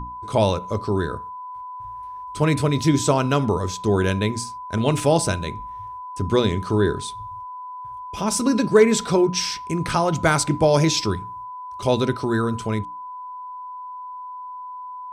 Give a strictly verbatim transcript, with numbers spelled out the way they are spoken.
call it a career. twenty twenty-two saw a number of storied endings and one false ending to brilliant careers. Possibly the greatest coach in college basketball history called it a career in twenty twenty.